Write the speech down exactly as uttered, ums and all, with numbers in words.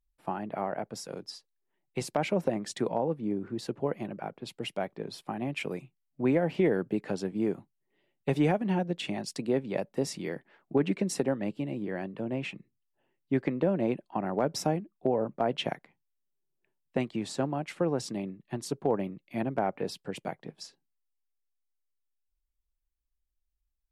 find our episodes. A special thanks to all of you who support Anabaptist Perspectives financially. We are here because of you. If you haven't had the chance to give yet this year, would you consider making a year-end donation? You can donate on our website or by check. Thank you so much for listening and supporting Anabaptist Perspectives.